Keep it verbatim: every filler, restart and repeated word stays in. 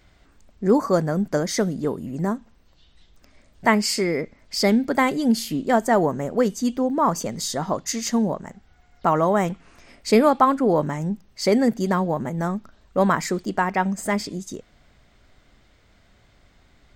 如何能得胜有余呢？但是神不但应许要在我们为基督冒险的时候支撑我们。保罗问，神若帮助我们，谁能抵挡我们呢？罗马书第八章三十一节。